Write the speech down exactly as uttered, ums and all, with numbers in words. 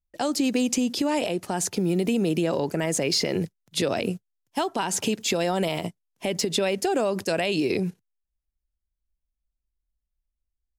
L G B T Q I A plus community media organisation, Joy. Help us keep Joy on air. Head to joy dot org dot a u.